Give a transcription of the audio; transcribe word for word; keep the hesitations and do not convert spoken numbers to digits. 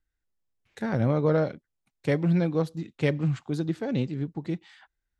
Caramba, agora quebra uns negócios, de, quebra uns coisas diferentes, viu? Porque